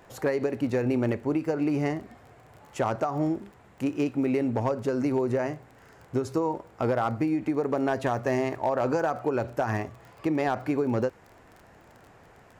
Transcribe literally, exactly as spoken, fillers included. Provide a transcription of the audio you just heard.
Subscriber की journey मैंने पूरी कर ली है। चाहता हूँ कि एक मिलियन बहुत जल्दी हो जाए। दोस्तों, अगर आप भी यूट्यूबर बनना चाहते हैं और अगर आपको लगता है कि मैं आपकी कोई मदद